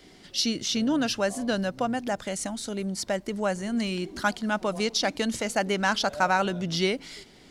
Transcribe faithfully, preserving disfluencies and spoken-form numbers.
Chez, chez nous, on a choisi de ne pas mettre de la pression sur les municipalités voisines et tranquillement, pas vite, chacune fait sa démarche à travers le budget.